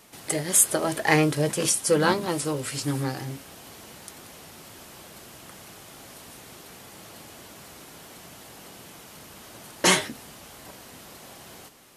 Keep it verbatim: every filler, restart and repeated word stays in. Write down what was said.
Das dauert eindeutig zu lang, also rufe ich nochmal an.